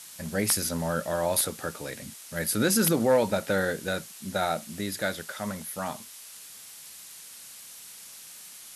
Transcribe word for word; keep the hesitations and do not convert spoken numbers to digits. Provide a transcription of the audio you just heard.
and racism are, are also percolating, right? So this is the world that they're that that these guys are coming from.